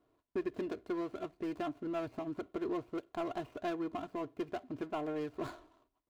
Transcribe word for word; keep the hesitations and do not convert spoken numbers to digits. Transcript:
with the conductor of, of the Dance of the Marathons, but it was L S O. We might as well give that one to Valerie as well.